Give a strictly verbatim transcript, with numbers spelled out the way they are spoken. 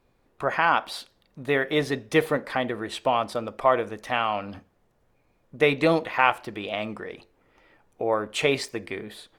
perhaps there is a different kind of response on the part of the town. They don't have to be angry or chase the goose.